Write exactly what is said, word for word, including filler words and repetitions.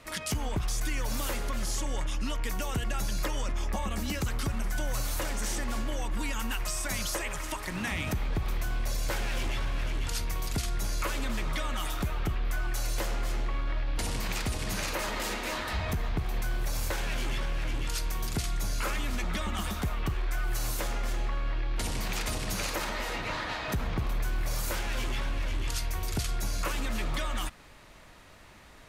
Couture, steal money from the sewer. Look at all that I've endured. All them years I couldn't afford. Friends that's in the morgue, we are not the same. Say the fucking name. I am the gunner. I am the gunner. I am the gunner.